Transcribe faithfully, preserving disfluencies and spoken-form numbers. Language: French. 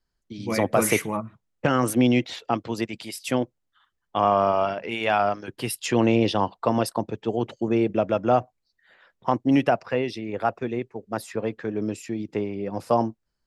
Ils Ouais, ont pas le passé choix. quinze minutes à me poser des questions euh, et à me questionner, genre comment est-ce qu'on peut te retrouver, blablabla. trente minutes après, j'ai rappelé pour m'assurer que le monsieur était en forme.